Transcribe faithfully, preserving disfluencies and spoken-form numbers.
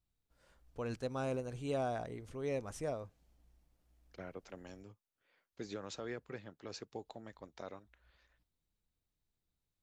Por el tema de la energía influye demasiado. Claro, tremendo. Pues yo no sabía, por ejemplo, hace poco me contaron